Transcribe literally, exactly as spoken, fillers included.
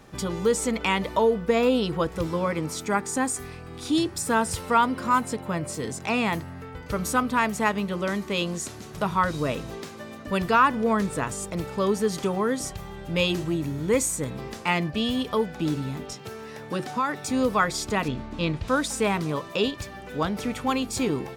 To listen and obey what the Lord instructs us keeps us from consequences and from sometimes having to learn things the hard way. When God warns us and closes doors, may we listen and be obedient. With part two of our study in First Samuel eight, one through twenty-two,